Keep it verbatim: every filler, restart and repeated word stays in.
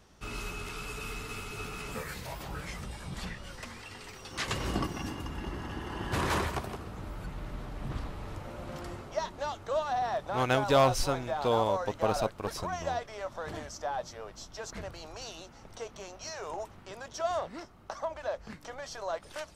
No, neudělal jsem to pod padesát procent. No.